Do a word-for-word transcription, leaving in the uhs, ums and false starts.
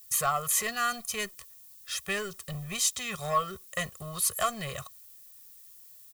Salsiantiet spielt een wichtige rol in onze ernäring.